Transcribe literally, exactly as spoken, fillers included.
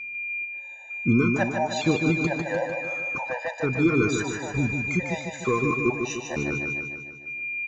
Une intervention ultérieure pour rétablir la structure forme originelle.